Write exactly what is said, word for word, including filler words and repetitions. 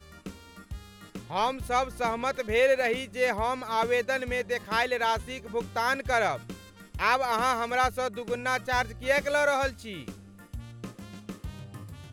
हम सब सहमत भेल रही जे हम आवेदनमे देखायल राशिक भुगतान करब। आब अहाँ हमरासँ दुगुना चार्ज किएक लऽ रहल छी?